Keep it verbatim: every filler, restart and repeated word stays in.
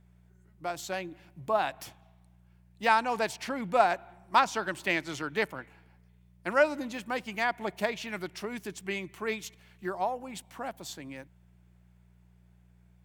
by saying, but. Yeah, I know that's true, but my circumstances are different. And rather than just making application of the truth that's being preached, you're always prefacing it